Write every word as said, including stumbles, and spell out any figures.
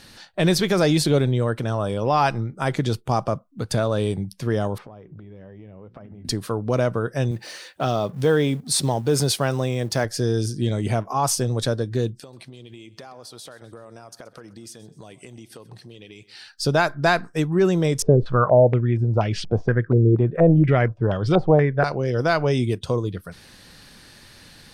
And it's because I used to go to New York and L A a lot, and I could just pop up to L A in three hour flight and be there, you know, if I need to for whatever. And uh, very small business friendly in Texas. You know, you have Austin, which had a good film community. Dallas was starting to grow. Now it's got a pretty decent like indie film community. So that that it really made sense for all the reasons I specifically needed. And you drive three hours this way, that way, or that way, you get totally different.